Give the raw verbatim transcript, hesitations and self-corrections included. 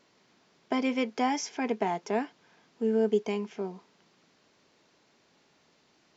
But if it does for the better, we will be thankful.